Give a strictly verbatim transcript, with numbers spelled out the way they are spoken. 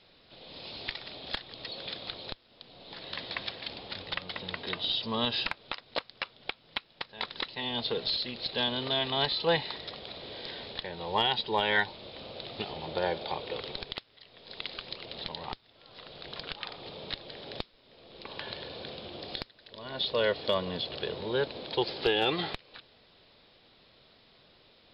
Good smush. Tap the can so it seats down in there nicely. Okay, the last layer. No, my bag popped open. It's alright. Last layer of filling needs to be a little thin.